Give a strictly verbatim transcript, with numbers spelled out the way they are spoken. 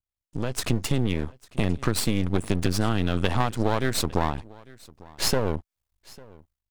Let's continue, and proceed with the design of the hot water supply. So,